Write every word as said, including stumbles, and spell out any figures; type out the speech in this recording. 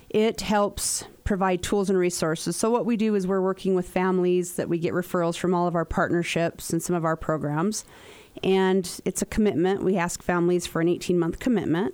It helps provide tools and resources. So what we do is we're working with families that we get referrals from all of our partnerships and some of our programs. And it's a commitment. We ask families for an eighteen-month commitment.